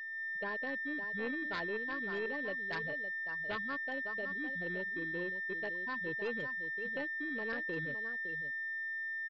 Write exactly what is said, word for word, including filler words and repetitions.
दादाजी होने वाले का मेला लगता है, वहाँ पर सभी धर्मों के लोग इकट्ठा होते हैं, जश्न मनाते हैं।